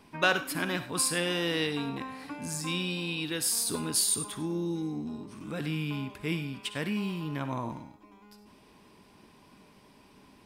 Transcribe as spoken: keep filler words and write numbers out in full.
بر تن حسین زیر سم ستور، ولی پیکری نماند.